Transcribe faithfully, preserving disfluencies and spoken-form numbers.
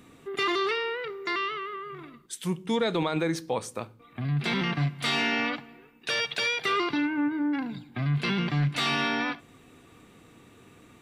Struttura domanda-risposta.